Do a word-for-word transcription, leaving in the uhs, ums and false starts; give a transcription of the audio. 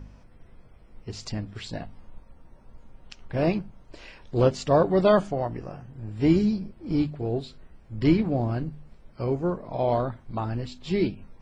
is ten percent. Okay? Let's start with our formula. V equals D one over R minus G.